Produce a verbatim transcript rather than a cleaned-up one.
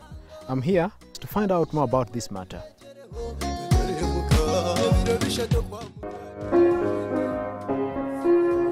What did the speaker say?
I'm here to find out more about this matter.